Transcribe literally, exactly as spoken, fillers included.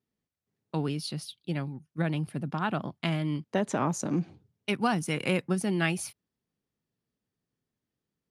always just, you know, running for the bottle. And That's awesome. it was, it, it was a nice